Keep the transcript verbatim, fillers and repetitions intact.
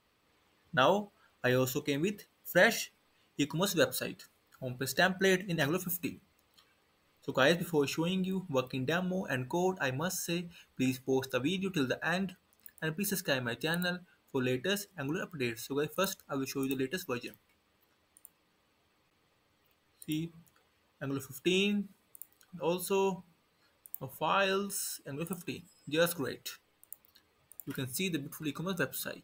Now I also came with fresh e-commerce website, homepage template in Angular fifty. So guys, before showing you working demo and code, I must say please pause the video till the end and please subscribe my channel for latest Angular updates. So guys, first I will show you the latest version. See, Angular fifteen, also files, Angular fifteen, just great. You can see the beautiful e-commerce website.